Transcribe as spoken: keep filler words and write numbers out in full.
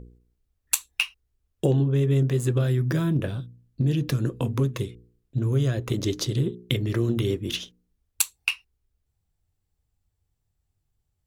Omubebembezi ba Uganda Milton Obote niwe yategekere emirundi ebiri.